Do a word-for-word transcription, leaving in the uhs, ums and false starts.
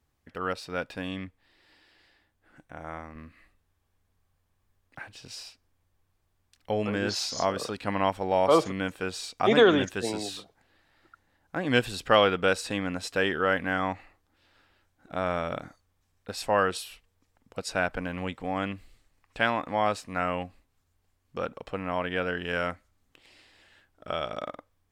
the rest of that team. Um, I just Ole Miss obviously coming off a loss Both, to Memphis. I think Memphis is. I think Memphis is probably the best team in the state right now. Uh, as far as what's happened in week one, talent wise, no, but putting it all together, yeah. Uh,